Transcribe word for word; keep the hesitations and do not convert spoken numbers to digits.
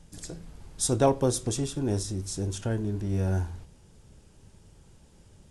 So Delpa's position is it's enshrined in the uh,